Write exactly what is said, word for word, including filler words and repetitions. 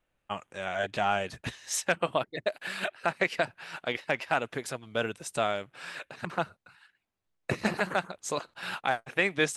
Uh, I died, so I, I got I, I gotta pick something better this time. So I think this